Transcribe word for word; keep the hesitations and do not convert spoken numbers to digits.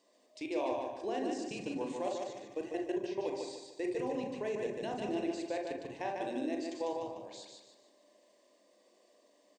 T R, Glenn and Stephen were frustrated, but had no choice. They could only pray that nothing unexpected would happen in the next twelve hours.